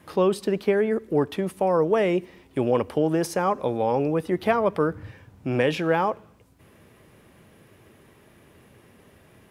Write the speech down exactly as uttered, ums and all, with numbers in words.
close to the carrier or too far away, you'll want to pull this out along with your caliper, measure out